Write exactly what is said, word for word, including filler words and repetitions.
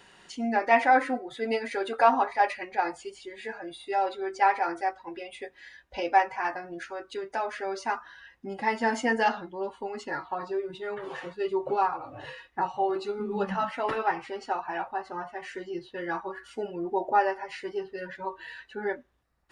听的，但是二十五岁那个时候就刚好是他成长期，其实是很需要就是家长在旁边去陪伴他的。你说就到时候像你看像现在很多的风险哈，就有些人五十岁就挂了，然后就是如果他稍微晚生小孩的话，小孩才十几岁，然后父母如果挂在他十几岁的时候，就是